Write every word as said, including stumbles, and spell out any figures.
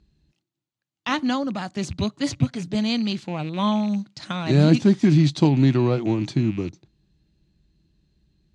I've known about this book. This book has been in me for a long time. Yeah, I think that he's told me to write one too, but